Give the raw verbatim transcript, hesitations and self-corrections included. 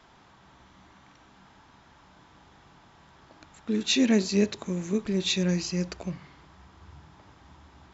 включи розетку выключи розетку